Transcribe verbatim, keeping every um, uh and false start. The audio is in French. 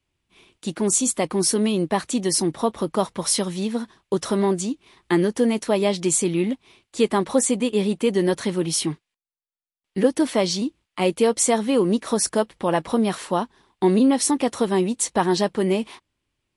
qui consiste à consommer une partie de son propre corps pour survivre, autrement dit, un auto-nettoyage des cellules, qui est un procédé hérité de notre évolution. L'autophagie a été observée au microscope pour la première fois, en mille neuf cent quatre-vingt-huit par un Japonais,